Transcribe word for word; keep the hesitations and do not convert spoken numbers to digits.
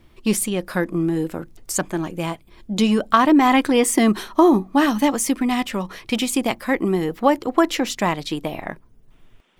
you see a curtain move or something like that, do you automatically assume, oh, wow, that was supernatural? Did you see that curtain move? What What's your strategy there?